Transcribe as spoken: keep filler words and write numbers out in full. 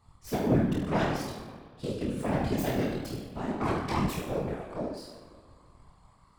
Someone to Christ, he confirmed his identity by unanswerable miracles.